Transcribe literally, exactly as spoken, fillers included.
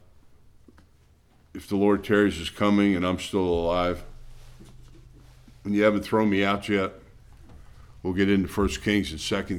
if the Lord tarries is coming and I'm still alive, and you haven't thrown me out yet, we'll get into First Kings and Second